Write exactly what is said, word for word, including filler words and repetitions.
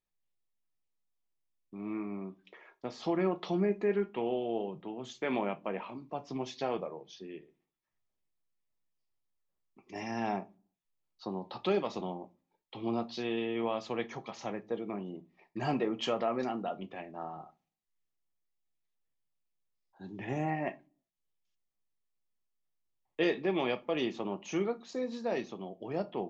うん。だそれを止めてると、どうしてもやっぱり反発もしちゃうだろうし、ねえ。その、例えばその、友達はそれ許可されてるのに、なんでうちはダメなんだみたいな。ねえ。え、でもやっぱりその中学生時代、その親と